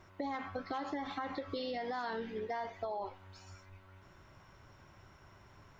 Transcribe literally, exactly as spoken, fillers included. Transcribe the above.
We have forgotten how to be alone in our thoughts.